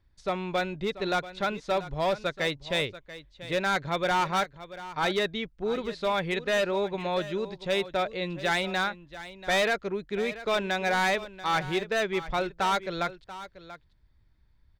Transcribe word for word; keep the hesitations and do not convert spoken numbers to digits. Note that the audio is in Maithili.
संबंधित लक्षण सब भऽ सकैत छै, जेना घबराहट, आ यदि पूर्व सँ हृदय रोग मौजूद छै तऽ एंजाइना, पैरक रुकि रुकि कऽ नंगरायब आ हृदय विफलताक लक्षण।